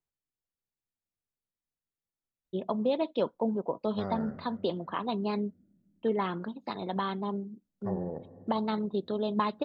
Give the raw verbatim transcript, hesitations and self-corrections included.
Thì ông biết đấy, kiểu công việc của tôi thì tăng thăng À, tiến cũng khá là nhanh. Tôi làm cái khách sạn này là ba năm. Ừ. ồ, ba năm thì tôi lên ba